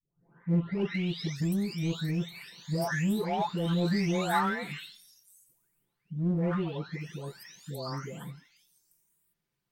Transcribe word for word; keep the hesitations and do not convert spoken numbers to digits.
and take you to be with me, that you also may be where I am. You know the way to the place where I'm going.